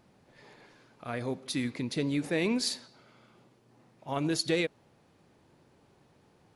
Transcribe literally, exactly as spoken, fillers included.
I hope to continue things on this day.